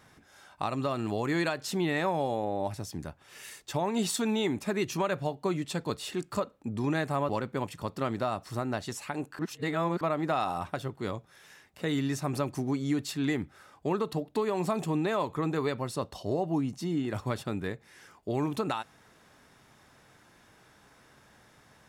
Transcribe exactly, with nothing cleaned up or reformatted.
아름다운 월요일 아침이네요 하셨습니다. 정희수님, 테디 주말에 벚꽃 유채꽃 실컷 눈에 담아 월요병 없이 걷더랍니다. 부산 날씨 상큼하게 바랍니다 하셨고요. 케이 일이삼삼구구이오칠님, 오늘도 독도 영상 좋네요. 그런데 왜 벌써 더워 보이지? 라고 하셨는데, 오늘부터 나